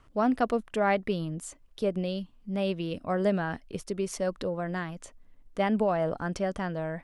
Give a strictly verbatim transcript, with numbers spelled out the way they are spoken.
One cup of dried beans, kidney, navy, or lima is to be soaked overnight. Then boil until tender.